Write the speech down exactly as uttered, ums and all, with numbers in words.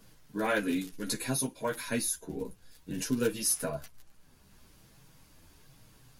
Riley went to Castle Park High School in Chula Vista.